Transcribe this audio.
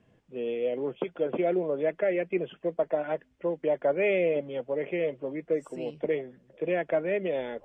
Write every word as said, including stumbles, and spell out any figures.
de algunos chicos, así alumnos de acá, ya tienen su propia, propia academia, por ejemplo, viste, hay como sí. tres, tres academias